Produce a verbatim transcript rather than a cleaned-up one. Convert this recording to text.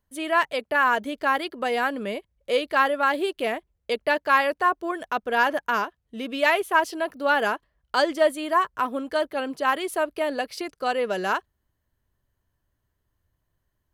अल जजीरा एकटा आधिकारिक बयानमे एहि कार्यवाहीकेँ एकटा कायरतापूर्ण अपराध आ लीबियाई शासनक द्वारा अल जजीरा आ हुनकर कर्मचारीसबकेँ लक्षित करय वला